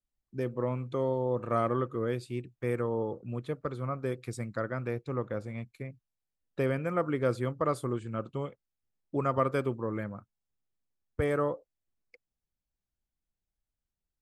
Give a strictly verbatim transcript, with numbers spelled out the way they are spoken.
de pronto raro lo que voy a decir, pero muchas personas de, que se encargan de esto lo que hacen es que te venden la aplicación para solucionar tu, una parte de tu problema, pero